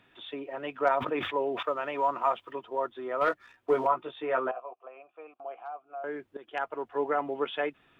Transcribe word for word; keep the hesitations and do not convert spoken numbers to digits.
to see any gravity flow from any one hospital towards the other. We want to see a level playing field. We have now the capital programme oversight